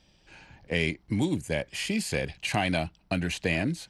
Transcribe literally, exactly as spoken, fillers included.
a move that she said China understands